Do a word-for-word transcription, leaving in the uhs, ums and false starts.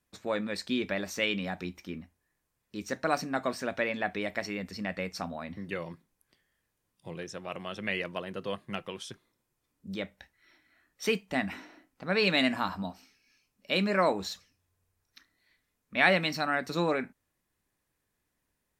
voi myös kiipeillä seiniä pitkin. Itse pelasin Knucklesilla pelin läpi ja käsitin, että sinä teit samoin. Joo. Oli se varmaan se meidän valinta tuo Knuckles. Jep. Sitten tämä viimeinen hahmo. Amy Rose. Me aiemmin sanoin, että suurin